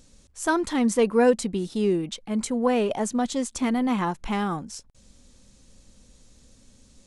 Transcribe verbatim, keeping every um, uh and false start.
Sometimes they grow to be huge and to weigh as much as ten and a half pounds.